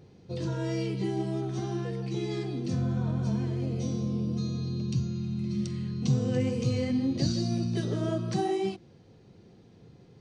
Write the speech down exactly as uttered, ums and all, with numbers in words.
Thay đường hát kiến ngài, người hiền đức tựa cây.